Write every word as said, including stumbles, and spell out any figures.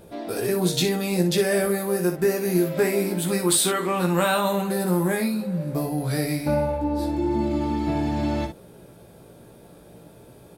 But it was Jimmy and Jerry with a bevy of babes. We were circling round in a rainbow haze.